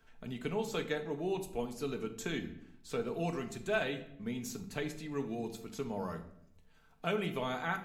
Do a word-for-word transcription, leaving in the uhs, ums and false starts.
And you can also get rewards points delivered too, so that ordering today means some tasty rewards for tomorrow. Only via app